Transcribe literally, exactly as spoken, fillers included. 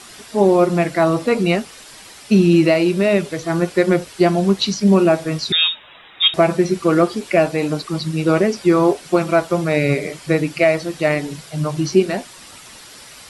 por mercadotecnia y de ahí me empecé a meter, me llamó muchísimo la atención la parte psicológica de los consumidores. Yo buen rato me dediqué a eso ya en, en oficina